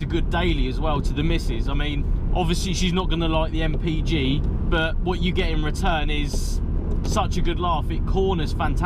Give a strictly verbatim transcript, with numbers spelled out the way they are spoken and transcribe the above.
a good daily as well to the missus. I mean, obviously she's not going to like the M P G, but what you get in return is such a good laugh. It corners fantastic.